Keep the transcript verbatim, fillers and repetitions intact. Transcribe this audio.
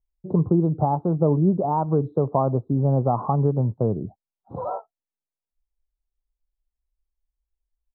completed passes. The league average so far this season is one hundred thirty.